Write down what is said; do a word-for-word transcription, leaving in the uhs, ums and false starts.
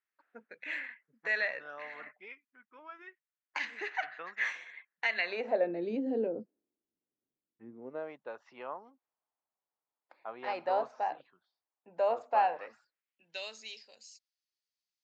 Te la... No, ¿por qué? ¿Cómo es? Entonces... Analízalo, analízalo. En una habitación había Hay dos, dos padres. hijos. Dos, dos padres. padres. Dos hijos.